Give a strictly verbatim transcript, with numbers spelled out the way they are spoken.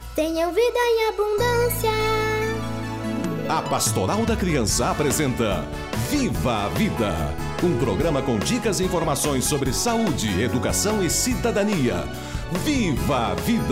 Tenham vida em abundância. A Pastoral da Criança apresenta Viva a Vida, um programa com dicas e informações sobre saúde, educação e cidadania. Viva a Vida!